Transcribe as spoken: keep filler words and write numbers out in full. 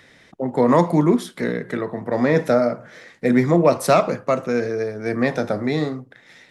O con Oculus, que, que lo compró Meta. El mismo WhatsApp es parte de, de- de Meta también.